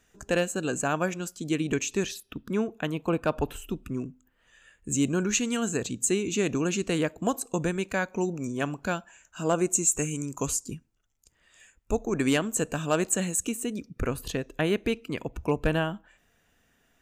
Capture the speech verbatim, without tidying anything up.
které se dle závažnosti dělí do čtyř stupňů a několika podstupňů. Zjednodušeně lze říci, že je důležité, jak moc obemyká kloubní jamka hlavici stehenní kosti. Pokud v jamce ta hlavice hezky sedí uprostřed a je pěkně obklopená,